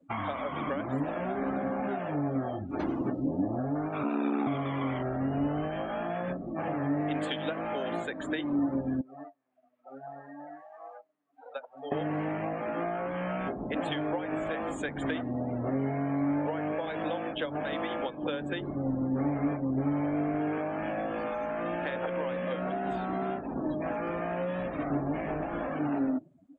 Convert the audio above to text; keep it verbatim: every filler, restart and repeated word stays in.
cut express. Into left four sixty. Left four. Into right six sixty. Right five long jump maybe one thirty. Hairpin right opens.